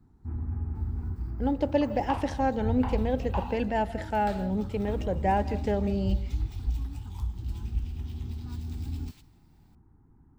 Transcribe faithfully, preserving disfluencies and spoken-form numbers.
אני לא מטפלת באף אחד, אני לא מתיימרת לטפל באף אחד, אני לא מתיימרת לדעת יותר מ...